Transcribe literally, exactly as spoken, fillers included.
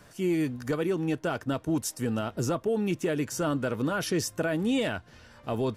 И говорил мне так напутственно: запомните, Александр, в нашей стране, а вот